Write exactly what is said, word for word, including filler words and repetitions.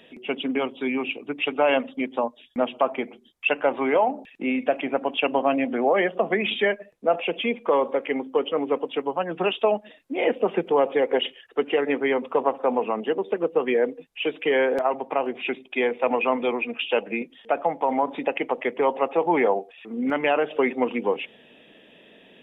Przedsiębiorcy już wyprzedzając nieco nasz pakiet przekazują i takie zapotrzebowanie było. Jest to wyjście naprzeciwko takiemu społecznemu zapotrzebowaniu. Zresztą nie jest to sytuacja jakaś specjalnie wyjątkowa w samorządzie, bo z tego co wiem, wszystkie albo prawie wszystkie samorządy różnych szczebli taką pomoc i takie pakiety opracowują na miarę swoich możliwości.